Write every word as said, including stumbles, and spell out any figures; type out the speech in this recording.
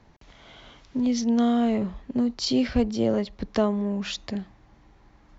не знаю ну тихо делать потому что